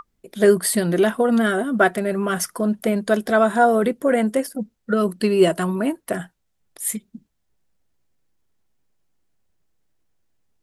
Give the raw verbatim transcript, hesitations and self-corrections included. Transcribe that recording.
reducción de la jornada, va a tener más contento al trabajador y por ende su productividad aumenta. Sí.